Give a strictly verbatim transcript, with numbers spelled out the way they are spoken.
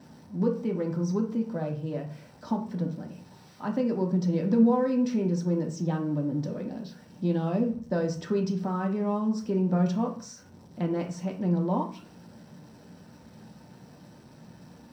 with their wrinkles, with their grey hair, confidently. I think it will continue. The worrying trend is when it's young women doing it. You know, those twenty-five-year-olds getting Botox, and that's happening a lot.